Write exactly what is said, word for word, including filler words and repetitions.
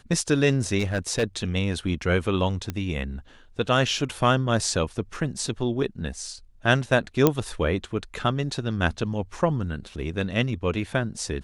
Mister Lindsay had said to me as we drove along to the inn that I should find myself the principal witness, and that Gilverthwaite would come into the matter more prominently than anybody fancied.